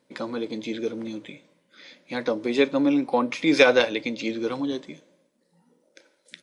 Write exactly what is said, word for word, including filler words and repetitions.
कम है लेकिन चीज़ गर्म नहीं होती। यहाँ टेम्परेचर कम है लेकिन क्वांटिटी ज़्यादा है लेकिन चीज़ गर्म हो जाती है।